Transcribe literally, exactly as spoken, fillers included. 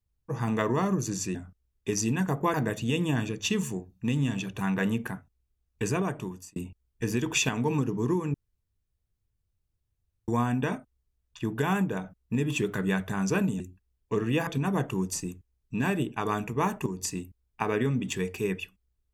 ruhanga rwa Ruzizi eziine akakwate hagati y'enyanja Kivu n'enyanja Tanganyika ez'Abatutsi ezirikushangwa omuri Burundi, Rwanda, Uganda n'ebicweka bya Tanzania oruri hati n'Abatutsi nari abantu batutsi abari omu bicweka ebyo.